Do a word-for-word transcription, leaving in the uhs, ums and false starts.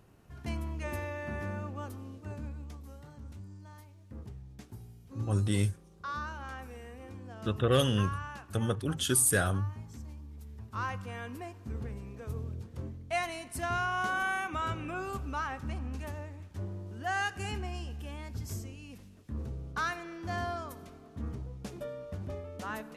امال دي إيه؟ شطرنج. طب ما تقول تشيس يا عم. I can make the rain go anytime I move my finger. Look at me, can't you see? I'm in love. Life